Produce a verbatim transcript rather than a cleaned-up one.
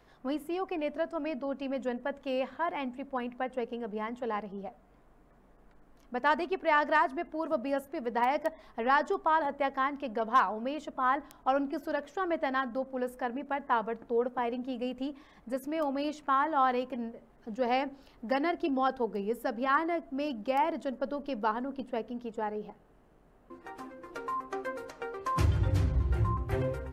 वहीं सीओ के नेतृत्व में दो टीमें जनपद के हर एंट्री पॉइंट पर ट्रैकिंग अभियान चला रही है। बता दें कि प्रयागराज में पूर्व बीएसपी विधायक राजू पाल हत्याकांड के गवाह उमेश पाल और उनकी सुरक्षा में तैनात दो पुलिसकर्मी पर ताबड़तोड़ फायरिंग की गई थी, जिसमें उमेश पाल और एक जो है गनर की मौत हो गई। इस अभियान में गैर जनपदों के वाहनों की ट्रैकिंग की जा रही है।